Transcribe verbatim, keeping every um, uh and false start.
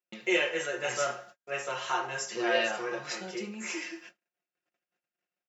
Yeah, it's like there's a there's a hardness to it. Yeah, yeah. The pancake.